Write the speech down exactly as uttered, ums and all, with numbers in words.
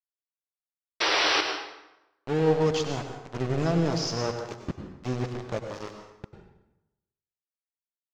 Облачно, временами осадки, или фрикадель.